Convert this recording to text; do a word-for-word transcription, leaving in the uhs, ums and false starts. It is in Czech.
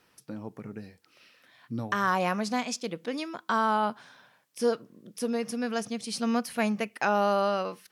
prodeje. No. A já možná ještě doplním, uh, co, co, mi, co mi vlastně přišlo moc fajn, tak uh, v